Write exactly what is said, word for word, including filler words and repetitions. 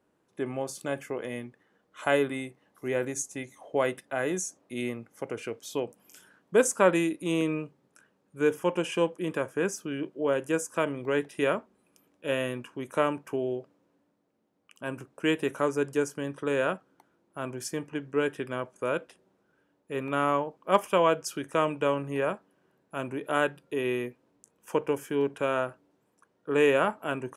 the most natural and highly realistic white eyes in Photoshop. So basically in the Photoshop interface, we were just coming right here and we come to and create a curves adjustment layer, and we simply brighten up that. And now afterwards we come down here and we add a photo filter layer, and we